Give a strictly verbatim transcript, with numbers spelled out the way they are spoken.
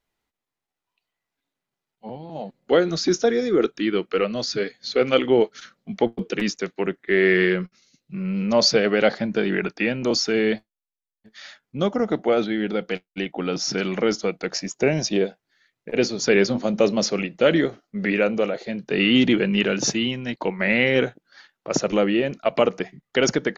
Oh, bueno, sí estaría divertido, pero no sé, suena algo un poco triste porque, mm, no sé, ver a gente divirtiéndose. No creo que puedas vivir de películas el resto de tu existencia. Eres, o serías un fantasma solitario, mirando a la gente ir y venir al cine, comer, pasarla bien. Aparte, ¿crees que te